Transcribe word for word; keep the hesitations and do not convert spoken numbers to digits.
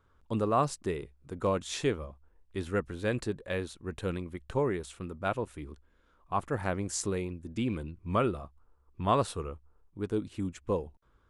On the last day, the god Shiva is represented as returning victorious from the battlefield after having slain the demon Malla, Malasura, with a huge bow.